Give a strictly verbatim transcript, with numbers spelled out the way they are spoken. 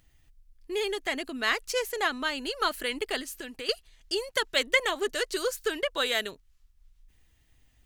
నేను తనకు మ్యాచ్ చేసిన అమ్మాయిని మా ఫ్రెండ్ కలుస్తుంటే ఇంత పెద్ద నవ్వుతో చూస్తుండిపోయాను.